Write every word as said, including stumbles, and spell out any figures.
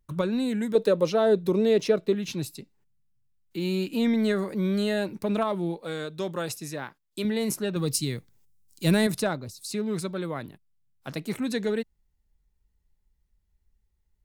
Больные любят и обожают дурные черты личности. И им не, не по нраву э, добрая стезя. Им лень следовать ею. И она им в тягость, в силу их заболевания. О таких людях говорить